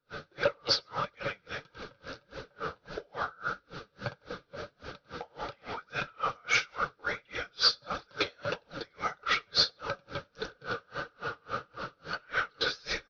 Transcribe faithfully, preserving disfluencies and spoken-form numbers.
It was my aim, or only within a short radius of the candle do you actually smell. I have to see